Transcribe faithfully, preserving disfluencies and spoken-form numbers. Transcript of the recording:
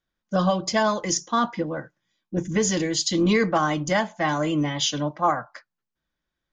The hotel is popular with visitors to nearby Death Valley National Park.